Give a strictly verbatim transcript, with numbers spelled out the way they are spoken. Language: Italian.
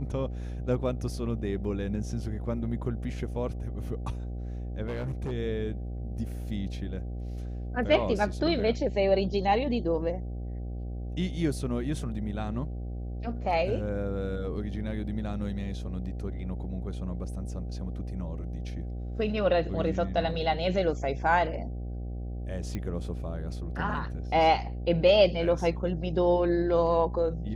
quanto, da quanto sono debole, nel senso che quando mi colpisce forte è proprio è veramente difficile. Ma però, senti, ma tu invece sei originario di dove? Io sono, io sono di Milano. Ok. Eh, originario di Milano, i miei sono di Torino, comunque sono abbastanza, siamo tutti nordici. Quindi un, Quindi... un risotto alla milanese lo sai fare? Eh sì che lo so fare, assolutamente. Ah, sì, eh, sì. E bene, eh, lo fai col midollo, con,